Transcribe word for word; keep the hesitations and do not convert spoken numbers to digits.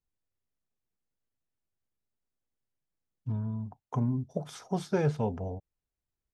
음, 그럼 혹시 호수에서 뭐